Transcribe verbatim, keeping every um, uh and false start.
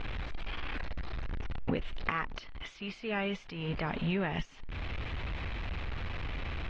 with at c c i s d dot u s